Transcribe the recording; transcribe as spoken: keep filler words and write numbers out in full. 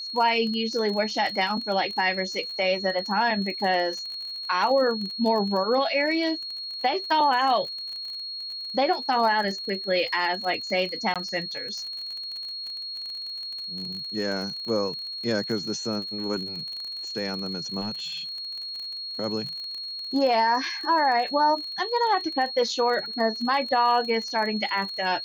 why usually we're shut down for like five or six days at a time, because our more rural areas, they thaw out. They don't thaw out as quickly as, like, say, the town centers. Yeah, well, yeah, because the sun wouldn't stay on them as much, probably. Yeah, all right. Well, I'm going to have to cut this short because my dog is starting to act up.